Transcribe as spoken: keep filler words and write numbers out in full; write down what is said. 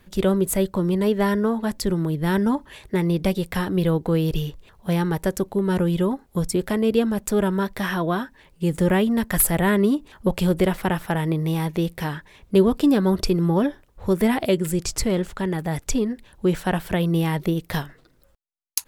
kilomita ikũmi na ithano gaturumo ithano na nĩ ndagĩka mĩrongo ĩrĩ. Oya matatũ kuma Ruiru gũtuĩkanĩria matũra ma Kahawa, Githurai na Kasarani ũkĩhũthĩra barabara nene ya Thika. Nĩguo kinya Mountain Mall, hũthĩra exit twelve kana thirteen wĩ barabara-inĩ ya Thika.